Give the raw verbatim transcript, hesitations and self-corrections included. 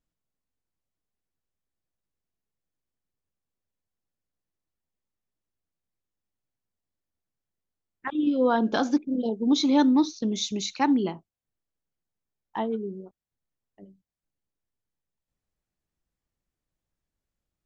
ايوه، انت قصدك الرموش اللي هي النص، مش مش كامله. ايوه. أيوة.